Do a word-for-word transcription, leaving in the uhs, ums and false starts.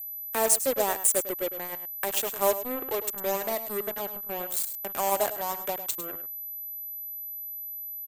As for that, said the good man, I shall help you, or to mourn at even on a horse, and all that wrong done to you.